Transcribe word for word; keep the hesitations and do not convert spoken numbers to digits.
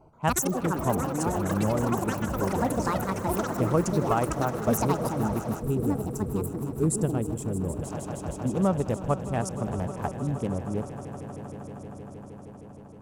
Herzlich willkommen zu einer neuen Wikipedia. Der heutige Beitrag basiert auf dem Wikipedia-Artikel österreichischer Lore. Wie immer wird der Podcast von einer K I generiert.